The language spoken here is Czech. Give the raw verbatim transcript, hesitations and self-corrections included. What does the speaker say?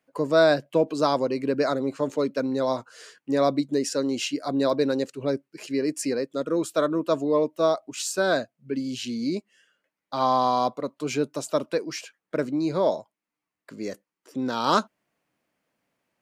takové top závody, kde by Annemiek van Vleuten měla, měla být nejsilnější a měla by na ně v tuhle chvíli cílit. Na druhou stranu ta Vuelta už se blíží a protože ta startuje už prvního května,